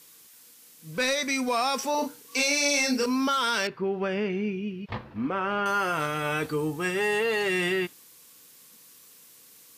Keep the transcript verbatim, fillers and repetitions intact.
Baby waffle in the microwave, microwave.